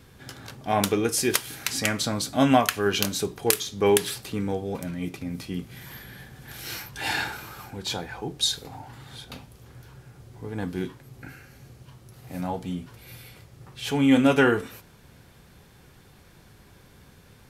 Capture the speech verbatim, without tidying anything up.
Um, but let's see if Samsung's unlocked version supports both T-Mobile and A T and T, which I hope so. So we're gonna boot, and I'll be showing you another